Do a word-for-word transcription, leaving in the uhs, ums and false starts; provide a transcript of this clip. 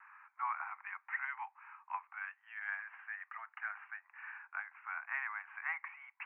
not have the approval of the U S uh, broadcasting outfit. Anyways, X E P